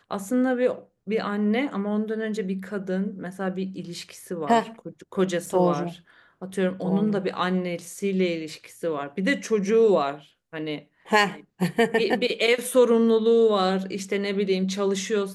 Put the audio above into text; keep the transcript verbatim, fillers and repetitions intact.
Aslında bir bir anne ama ondan önce bir kadın mesela bir ilişkisi var, Heh, ko- kocası doğru, var. Atıyorum onun da doğru. bir annesiyle ilişkisi var. Bir de çocuğu var. Hani Heh. bir, bir ev sorumluluğu var. İşte ne bileyim çalışıyor